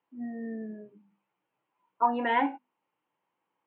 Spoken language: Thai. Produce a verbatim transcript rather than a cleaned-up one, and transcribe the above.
อืมเอางี้ไหม